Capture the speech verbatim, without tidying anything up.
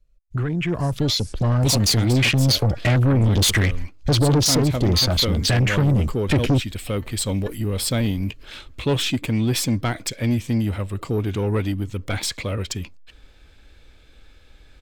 Grainger offers supplies and solutions for every industry, as well as safety assessments and training. Record helps you to focus on what you are saying, plus you can listen back to anything you have recorded already with the best clarity.